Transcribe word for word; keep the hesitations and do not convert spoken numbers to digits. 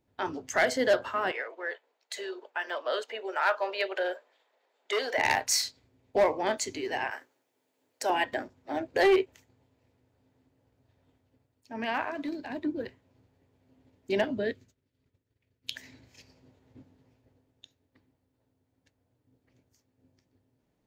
I'm gonna price it up higher. Where to, I know most people not gonna be able to do that or want to do that. So I don't. I, they, I mean, I, I do. I do it. You know, but